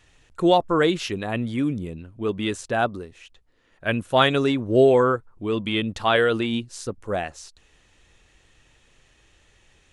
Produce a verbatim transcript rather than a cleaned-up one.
Cooperation and union will be established, and finally war will be entirely suppressed.